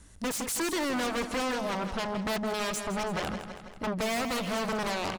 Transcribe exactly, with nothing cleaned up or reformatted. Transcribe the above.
They succeeded in overthrowing him upon the bed nearest the window, and there they held him in awe.